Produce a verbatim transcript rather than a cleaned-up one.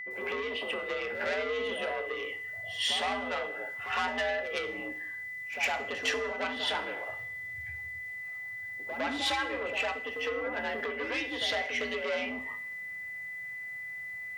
Please to the praise of the song of Hannah in chapter two of First Samuel. First Samuel chapter two, and I'm going to read the section again.